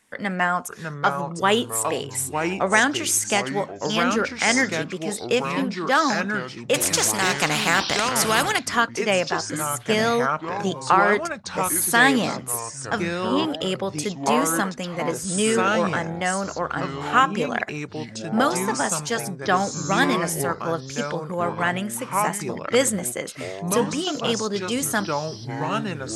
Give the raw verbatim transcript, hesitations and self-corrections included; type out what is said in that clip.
certain amount, certain amount of white of space white around space. your schedule around and your, your energy, because if you don't, energy, it's just not going to happen. So I want to talk today about the skill, the so art, the science of being able to do something that is new or unknown or unpopular. Most of us just don't run in a circle of people who are running successful businesses. So being able to do something